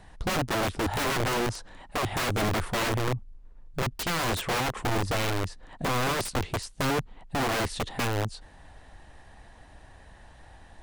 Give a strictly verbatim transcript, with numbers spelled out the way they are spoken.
played the little hellhounds, and held them before him. The tears rolled from his eyes, and moistened his thin and wasted hands.